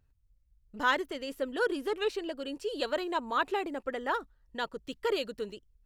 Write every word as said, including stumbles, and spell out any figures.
భారతదేశంలో రిజర్వేషన్ల గురించి ఎవరైనా మాట్లాడినప్పుడల్లా నాకు తిక్క రేగుతుంది.